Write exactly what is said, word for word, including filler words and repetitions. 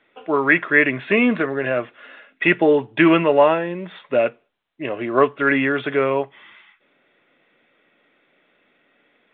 we're recreating scenes, and we're going to have people doing the lines that, you know, he wrote thirty years ago.